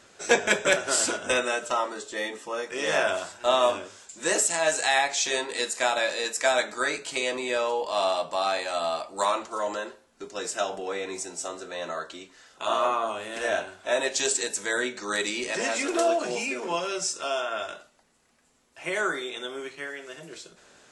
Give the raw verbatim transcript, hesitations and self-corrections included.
And that Thomas Jane flick. Yeah. yeah. Um, yeah. This has action. It's got a it's got a great cameo uh, by uh, Ron Perlman, who plays Hellboy, and he's in Sons of Anarchy. Um, oh yeah. Yeah. And it just it's very gritty. And Did has you a know really cool he feeling. was uh, Harry in the movie Harry and the Hendersons?